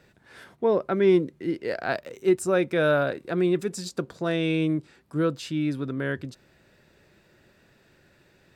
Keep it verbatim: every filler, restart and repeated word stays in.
Well, I mean, i- I- it's like, uh, I mean, if it's just a plain grilled cheese with American